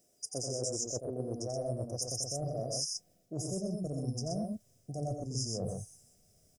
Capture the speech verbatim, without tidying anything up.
Els greus que colonitzaven aquestes terres ho feren per mitjà de la pressió.